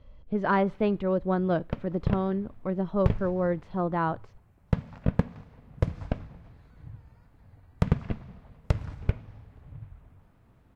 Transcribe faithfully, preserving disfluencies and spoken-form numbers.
His eyes thanked her with one look for the tone or the hope her words held out.